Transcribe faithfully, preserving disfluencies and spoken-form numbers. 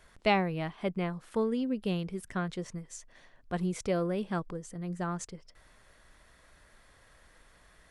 Varia had now fully regained his consciousness, but he still lay helpless and exhausted.